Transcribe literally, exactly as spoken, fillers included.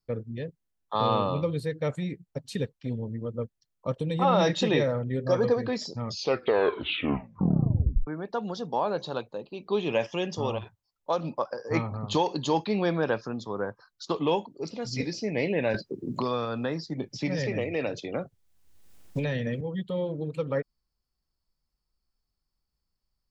करती है, तो हाँ मतलब जैसे काफी अच्छी लगती है मूवी मतलब। और तुमने ये मूवी हाँ देखी है एक्चुअली क्या, कभी लियोनार्डो कभी की? कोई हाँ मूवी में तब मुझे बहुत अच्छा लगता है कि कुछ रेफरेंस हो रहा हाँ है और अ, हाँ एक हाँ जो जोकिंग वे में रेफरेंस हो रहा है, तो लोग इतना ये सीरियसली नहीं लेना ग- नहीं नहीं सीरियसली नहीं नहीं लेना चाहिए ना। नहीं नहीं मूवी तो वो मतलब